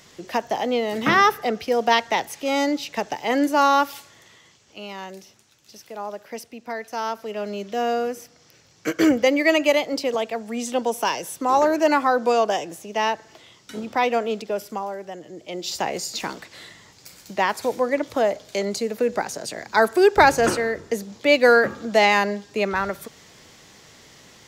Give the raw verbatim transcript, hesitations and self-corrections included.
You cut the onion in half and peel back that skin. She cut the ends off and just get all the crispy parts off. We don't need those. Then you're gonna get it into like a reasonable size, smaller than a hard-boiled egg. See that? And you probably don't need to go smaller than an inch-sized chunk. That's what we're gonna put into the food processor. Our food processor is bigger than the amount of food.